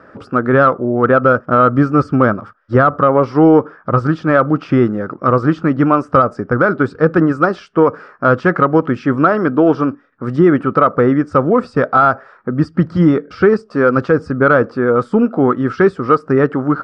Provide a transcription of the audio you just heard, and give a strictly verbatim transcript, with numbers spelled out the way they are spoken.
собственно говоря, у ряда э, бизнесменов. Я провожу различные обучения, различные демонстрации и так далее. То есть это не значит, что э, человек, работающий в найме, должен в девять утра появиться в офисе, а без пяти шесть начать собирать сумку и в шесть уже стоять у выхода.